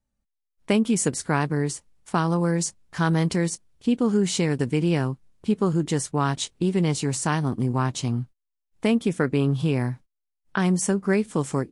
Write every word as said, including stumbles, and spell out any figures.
Thank you subscribers, followers, commenters, people who share the video, people who just watch, even as you're silently watching. Thank you for being here. I am so grateful for